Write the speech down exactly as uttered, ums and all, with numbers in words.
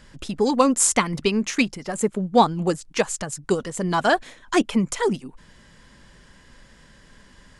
People won't stand being treated as if one was just as good as another, I can tell you.